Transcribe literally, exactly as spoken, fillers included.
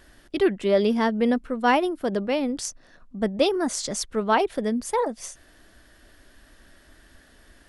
It would really have been a providing for the Bents, but they must just provide for themselves.